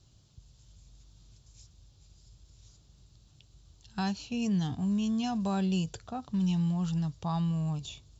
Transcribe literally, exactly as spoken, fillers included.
афина у меня болит как мне можно помочь